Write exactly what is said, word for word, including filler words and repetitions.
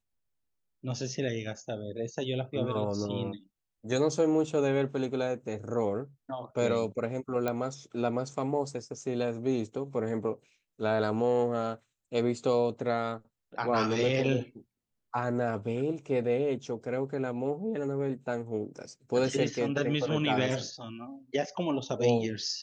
No sé si la llegaste a ver. Esa yo la fui a ver al No, no. cine. Yo no soy mucho de ver películas de terror, Ok. pero por ejemplo, la más, la más famosa, esa sí la has visto. Por ejemplo, la de la monja. He visto otra. Wow, no me acuerdo. Anabel. Anabel, que de hecho creo que la monja y la Anabel están juntas. Puede Sí, ser que son del estén mismo conectadas. universo, ¿no? Ya es como los O, Avengers.